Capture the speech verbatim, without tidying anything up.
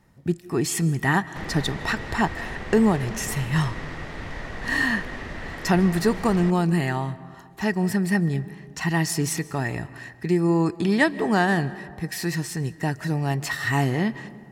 믿고 있습니다. 저 좀 팍팍 응원해주세요. 저는 무조건 응원해요. 팔공삼삼님 잘할 수 있을 거예요. 그리고 일 년 동안 백수셨으니까 그동안 잘